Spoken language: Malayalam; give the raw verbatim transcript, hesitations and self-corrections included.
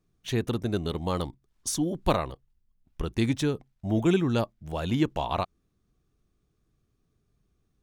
ക്ഷേത്രത്തിന്റെ നിർമ്മാണം സൂപ്പറാണ്, പ്രത്യേകിച്ച് മുകളിലുള്ള വലിയ പാറ.